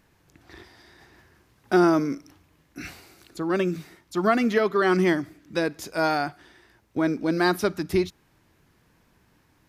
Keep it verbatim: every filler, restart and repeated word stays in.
Um, it's a running it's a running joke around here that uh, when when Matt's up to teach,